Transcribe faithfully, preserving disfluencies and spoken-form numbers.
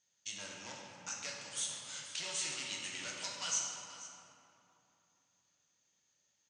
Finalement à quatre pour cent, qui en février deux mille vingt-trois passe